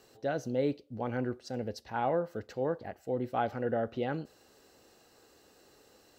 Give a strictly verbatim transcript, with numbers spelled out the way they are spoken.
It does make one hundred percent of its power for torque at forty-five hundred R P M.